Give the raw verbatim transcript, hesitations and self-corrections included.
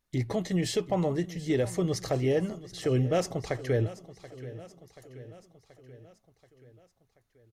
Il continue cependant d'étudier la faune australienne sur une base contractuelle.